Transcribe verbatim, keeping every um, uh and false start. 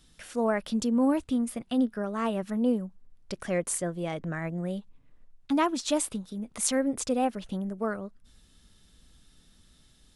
"Flora can do more things than any girl I ever knew," declared Sylvia admiringly. "And I was just thinking that the servants did everything in the world."